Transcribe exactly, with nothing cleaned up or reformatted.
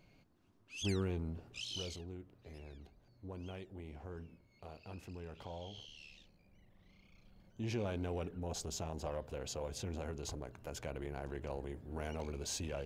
We were in Resolute, and one night we heard an unfamiliar call. Usually I know what most of the sounds are up there, so as soon as I heard this, I'm like, that's got to be an ivory gull. We ran over to the sea. I